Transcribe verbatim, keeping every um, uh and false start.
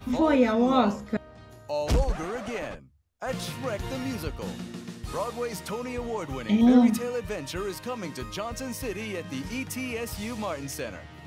Foi ao Oscar. All over again at Shrek the Musical. Broadway's Tony Award-winning fairy tale adventure is coming to Johnson City at the E T S U Martin Center.